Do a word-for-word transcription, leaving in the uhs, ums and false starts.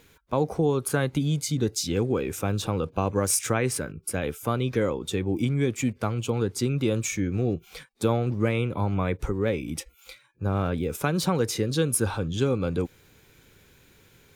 包括在第一季的结尾翻唱了 Barbra Streisand 在 Funny Girl 这部音乐剧当中的经典曲目 Don't Rain on My Parade， 那也翻唱了前阵子很热门的